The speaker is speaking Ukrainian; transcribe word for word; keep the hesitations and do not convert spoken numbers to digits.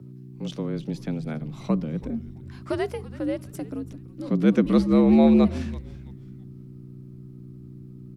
Можливо, я з місця, не знаю, там, ходити. Ходити? Ходити – це круто. Ходити просто умовно.